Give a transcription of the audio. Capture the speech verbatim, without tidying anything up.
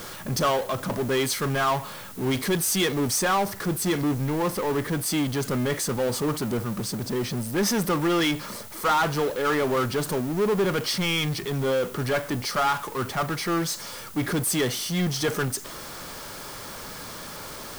until a couple days from now. We could see it move south, could see it move north, or we could see just a mix of all sorts of different precipitations. This is the really fragile area where just a little bit of a change in the projected track or temperatures, we could see a huge difference.